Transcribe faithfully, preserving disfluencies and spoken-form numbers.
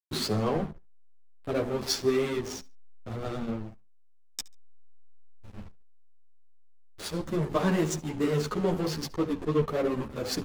para vocês. Ah, só tem várias ideias como vocês podem colocar, se